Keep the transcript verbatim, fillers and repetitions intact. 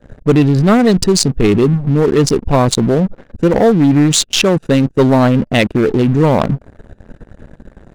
but it is not anticipated, nor is it possible, that all readers shall think the line accurately drawn.